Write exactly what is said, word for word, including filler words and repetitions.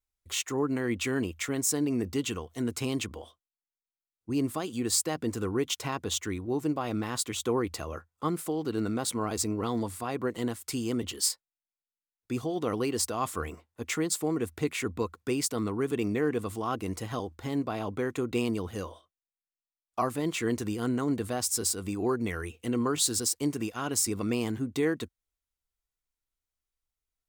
extraordinary journey transcending the digital and the tangible. We invite you to step into the rich tapestry woven by a master storyteller, unfolded in the mesmerizing realm of vibrant N F T images. Behold our latest offering, a transformative picture book based on the riveting narrative of Login to Hell penned by Alberto Daniel Hill. Our venture into the unknown divests us of the ordinary and immerses us into the odyssey of a man who dared to